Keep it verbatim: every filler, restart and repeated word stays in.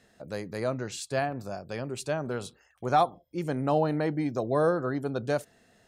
They, they understand that. They understand there's, without even knowing maybe the word or even the def